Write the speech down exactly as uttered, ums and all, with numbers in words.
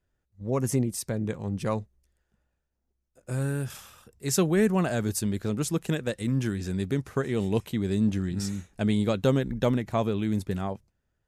What does he need to spend it on, Joel? Uh, it's a weird one at Everton because I'm just looking at their injuries and they've been pretty unlucky with injuries. Mm. I mean, you got Dominic, Dominic Calvert-Lewin's been out